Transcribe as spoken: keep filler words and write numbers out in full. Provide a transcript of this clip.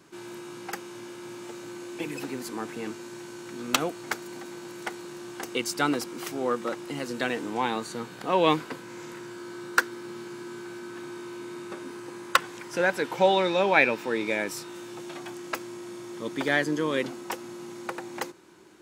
Maybe if we give it some R P M. Nope. It's done this before, but it hasn't done it in a while, so oh well. So that's a Kohler low idle for you guys. Hope you guys enjoyed.